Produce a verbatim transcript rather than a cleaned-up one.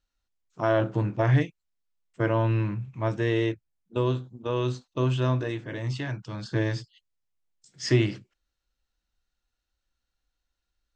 Al puntaje. Fueron más de dos, dos touchdowns de diferencia. Entonces, sí,